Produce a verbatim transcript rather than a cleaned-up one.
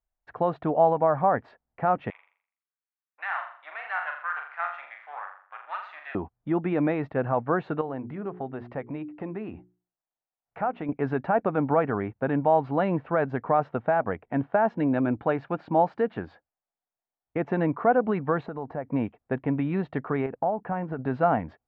It's close to all of our hearts, couching. Now, you may not have heard of couching before, but once you do, you'll be amazed at how versatile and beautiful this technique can be. Couching is a type of embroidery that involves laying threads across the fabric and fastening them in place with small stitches. It's an incredibly versatile technique that can be used to create all kinds of designs,